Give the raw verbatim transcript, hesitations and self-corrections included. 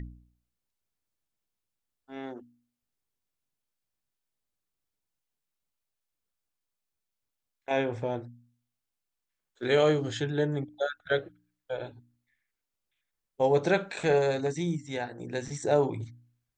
إمم. أيوه فعلًا. الAI وmachine learning ده track هو track لذيذ يعني، لذيذ أوي.